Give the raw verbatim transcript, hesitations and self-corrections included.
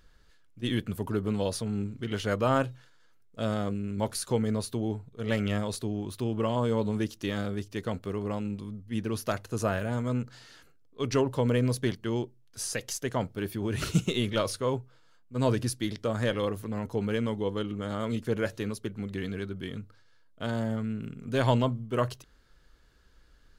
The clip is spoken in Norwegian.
de utenfor klubben hva som ville skje der. Um, Max kom inn og sto lenge og sto, sto bra og gjorde noen viktige, viktige kamper hvor han bidro sterkt til seire, men og Joel kommer inn og spilte jo seksti kamper i fjor i Glasgow, men hadde ikke spilt da hele året når han kommer inn og går vel med, han gikk vel rett inn og spilte mot Gryner i debuten. Um, det han har brakt